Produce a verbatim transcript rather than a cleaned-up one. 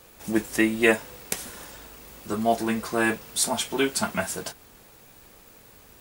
with the uh, the modelling clay slash blue tack method.